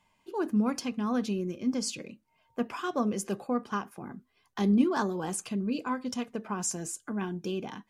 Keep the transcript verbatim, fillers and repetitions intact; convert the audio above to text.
Even with more technology in the industry, the problem is the core platform. A new L O S can re-architect the process around data